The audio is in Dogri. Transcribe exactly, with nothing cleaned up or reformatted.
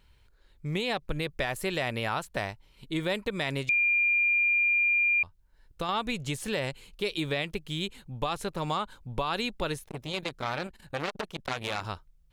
में अपने पैसे लैने आस्तै इवेंट मैनेजर कोल गेआ तां बी जिसलै के इवेंट गी बस्स थमां बाह्‌री परिस्थितियें दे कारण रद्द कीता गेआ हा।